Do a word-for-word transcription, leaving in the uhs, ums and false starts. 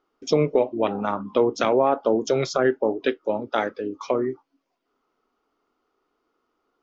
中國雲南到爪哇島中西部的廣大地區